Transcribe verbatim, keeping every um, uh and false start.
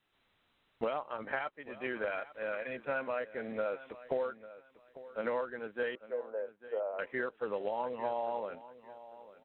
Well, I'm happy to do that. Uh, anytime I can uh, support an organization that's uh, here for the long haul and